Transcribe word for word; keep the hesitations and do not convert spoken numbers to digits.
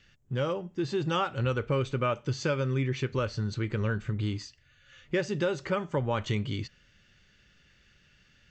No, this is not another post about the seven leadership lessons we can learn from geese. Yes, it does come from watching geese.